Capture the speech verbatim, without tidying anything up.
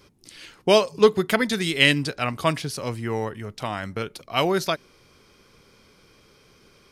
Well, look, we're coming to the end, and I'm conscious of your, your time, but I always like